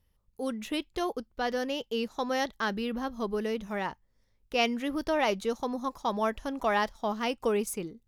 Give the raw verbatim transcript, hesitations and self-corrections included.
উদ্বৃত্ত উৎপাদনে এই সময়ত আৱিৰ্ভাৱ হ'বলৈ ধৰা কেন্দ্ৰীভূত ৰাজ্যসমূহক সমৰ্থন কৰাত সহায় কৰিছিল।